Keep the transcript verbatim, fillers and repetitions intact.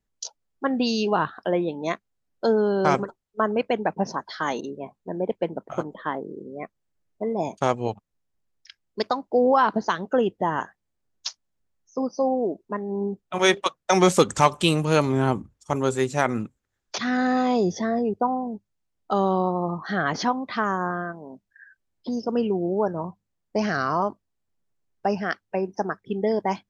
มันดีว่ะอะไรอย่างเงี้ยเออมันครับมันไม่เป็นแบบภาษาไทยไงมันไม่ได้เป็นแบบคนไทครับยอย่างเงี้ยนั่นแหละครับผมไม่ต้องกลัวภาษาอังกฤษอ่ะสู้ๆมันต้องไปฝึกต้องไปฝึก ทอล์กกิ้ง เพิ่มนะครับ คอนเวอร์เซชัน ใช่ใช่ต้องเอ่อหาช่องทางพี่ก็ไม่รู้อะเนาะไปหาไปหาไปสมัคร ทินเดอร์ ไป